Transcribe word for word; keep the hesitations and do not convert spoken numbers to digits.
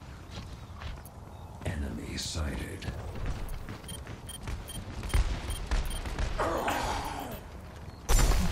Enemy sighted.